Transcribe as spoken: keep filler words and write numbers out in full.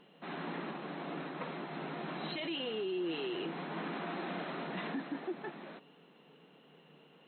Shitty.